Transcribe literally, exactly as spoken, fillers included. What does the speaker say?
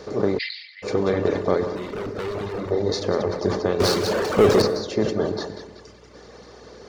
congratulated by the Minister of Defense for this achievement.